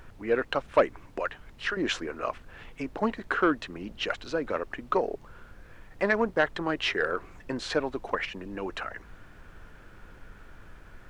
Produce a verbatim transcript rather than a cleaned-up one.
We had a tough fight, but, curiously enough, a point occurred to me just as I got up to go, and I went back to my chair and settled the question in no time.